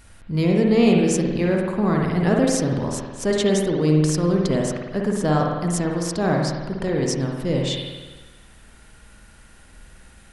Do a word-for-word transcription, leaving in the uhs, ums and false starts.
Near the name is an ear of corn and other symbols, such as the winged solar disk, a gazelle, and several stars, but there is no fish.